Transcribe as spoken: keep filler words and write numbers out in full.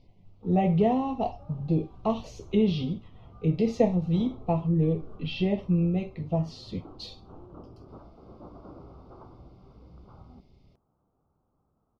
La gare de Ars-Égy est desservie par le Gjerdmektvassut.